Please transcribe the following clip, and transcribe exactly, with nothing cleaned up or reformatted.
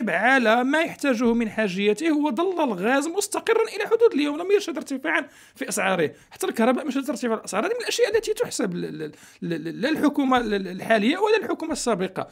عالة ما يحتاجه من حاجيته، هو ظل الغاز مستقرا إلى حدود اليوم، لم يشهد ارتفاعا في أسعاره. حتى الكهرباء مشهد ارتفاع الأسعار. هذه من الأشياء التي تحسب لا الحكومة الحالية ولا الحكومة السابقة.